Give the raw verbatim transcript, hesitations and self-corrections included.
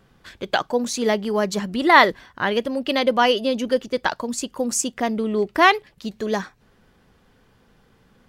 Dia tak kongsi lagi wajah Bilal. Ha, dia kata mungkin ada baiknya juga kita tak kongsi-kongsikan dulu kan. Gitulah.